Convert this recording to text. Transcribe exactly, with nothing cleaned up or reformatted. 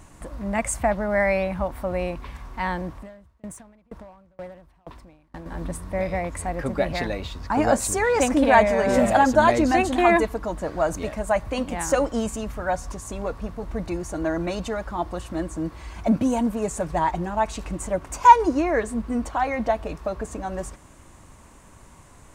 next February, hopefully. And there's been so many people along the way that have helped me, and I'm just very, very excited congratulations. to be here. Congratulations. A serious Thank congratulations. Yeah, and I'm glad amazing. you mentioned Thank how you. difficult it was, yeah. because I think yeah. it's so easy for us to see what people produce and their major accomplishments and, and be envious of that and not actually consider ten years, an entire decade focusing on this